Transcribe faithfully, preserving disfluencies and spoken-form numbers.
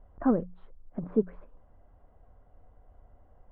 courage, and secrecy.